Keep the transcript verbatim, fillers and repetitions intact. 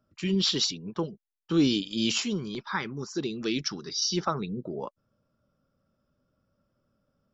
军事行动对以逊尼派穆斯林为主的西方邻国